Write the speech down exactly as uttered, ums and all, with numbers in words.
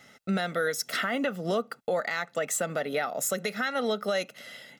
members kind of look or act like somebody else. Like, they kind of look like